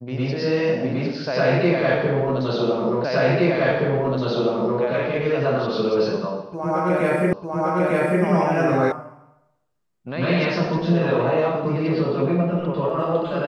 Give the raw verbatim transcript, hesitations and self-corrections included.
बीच beach side के cafe में बहुत मशहूर है हम लोग साइड के कैफे में बहुत मशहूर है हम लोग कैफे के लिए ज्यादा मशहूर है वैसे बताओ वहां का कैफे वहां का कैफे में ऑनलाइन होगा नहीं ऐसा कुछ नहीं है भाई आप खुद ही सोचोगे मतलब थोड़ा बहुत